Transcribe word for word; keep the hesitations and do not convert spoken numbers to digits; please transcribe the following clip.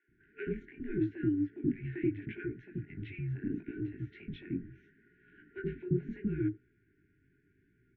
Asking ourselves what we find attractive in Jesus and his teachings, and focusing our